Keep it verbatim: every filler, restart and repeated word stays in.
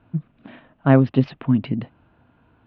I was disappointed.